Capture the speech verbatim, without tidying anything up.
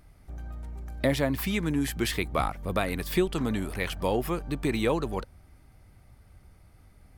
Er zijn vier menus beschikbaar, waarbij in het filtermenu rechtsboven de periode wordt